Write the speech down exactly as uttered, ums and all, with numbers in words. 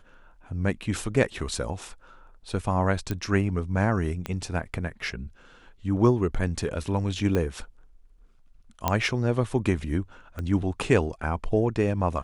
and make you forget yourself so far as to dream of marrying into that connection, you will repent it as long as you live. I shall never forgive you, and you will kill our poor dear mother.